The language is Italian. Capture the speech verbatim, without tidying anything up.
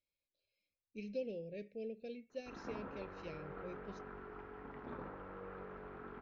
Il dolore può localizzarsi anche al fianco e posteriormente.